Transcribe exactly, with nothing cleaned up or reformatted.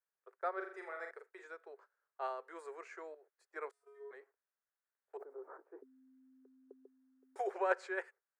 Пред камерите има някакъв пич, дето а, бил завършил, цитирам стадиони. Обаче